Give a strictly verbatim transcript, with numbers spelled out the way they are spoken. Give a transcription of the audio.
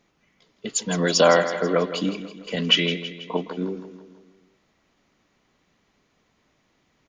Its members are Hiroki, Kenji, Ogu.